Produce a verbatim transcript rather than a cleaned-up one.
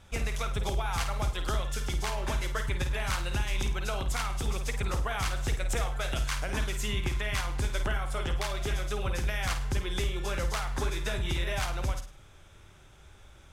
In the club to go wild, I want the girls to keep roll when they breaking it down, and I ain't leaving no time to them sticking around. I shake a tail feather, and let me see you get down to the ground. Soldier boy, yeah, I'm doing it now. Let me lean with it, rock with it, Dougie it out. I want